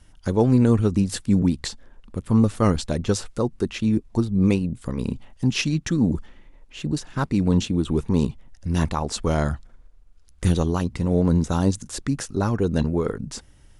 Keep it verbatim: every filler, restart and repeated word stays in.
I've only known her these few weeks, but from the first I just felt that she was made for me, and she too. She was happy when she was with me, and that I'll swear. There's a light in a woman's eyes that speaks louder than words.